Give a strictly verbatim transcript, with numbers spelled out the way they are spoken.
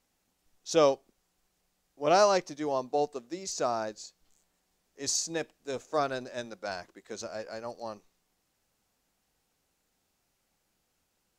So what I like to do on both of these sides is snip the front end and the back, because I, I don't want